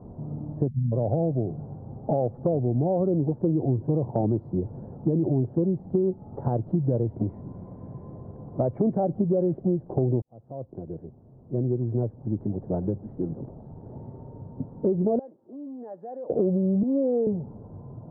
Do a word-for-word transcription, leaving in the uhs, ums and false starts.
ستاره ها و آفتاب و ماه رو میگفتن یه عنصر خامسیه، یعنی عنصری است که ترکیب درش نیست و چون ترکیب درش نیست کون و فساد نداره، یعنی یه روز نشد بودی که متولد بشه. اجمالا این نظر عمومی